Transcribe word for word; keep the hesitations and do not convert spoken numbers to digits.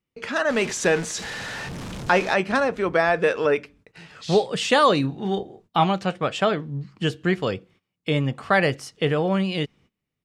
It kind of makes sense. I, I kind of feel bad that, like... Well, Shelly, well, I'm going to touch about Shelly just briefly. In the credits, it only is